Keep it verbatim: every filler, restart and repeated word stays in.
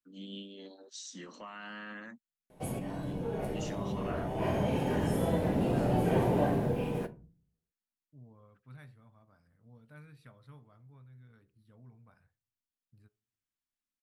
你喜欢你喜欢滑板吗？我不太喜欢滑板的，我但是小时候玩过那个游龙板，你知